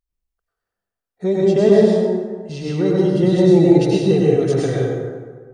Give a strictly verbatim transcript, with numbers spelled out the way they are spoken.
Hin çêz ji wekî cejnên giştî tê pîrozkirin.